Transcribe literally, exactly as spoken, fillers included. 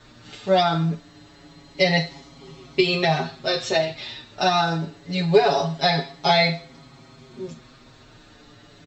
from anathema, let's say, um, you will. I, I